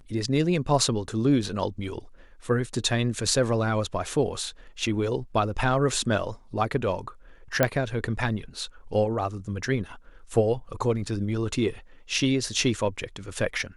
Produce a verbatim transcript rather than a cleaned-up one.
It is nearly impossible to lose an old mule, for if detained for several hours by force, she will, by the power of smell, like a dog, track out her companions, or rather the madrina, for, according to the muleteer, she is the chief object of affection.